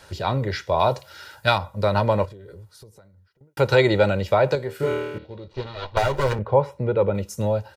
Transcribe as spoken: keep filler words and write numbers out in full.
angespart. Ja, und dann haben wir noch die sozusagen Verträge, die werden dann nicht weitergeführt, die produzieren auch weiterhin Kosten, wird aber nichts neu.